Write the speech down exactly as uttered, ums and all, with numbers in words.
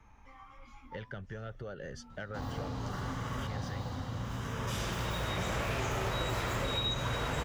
El campeón actual es R Truck.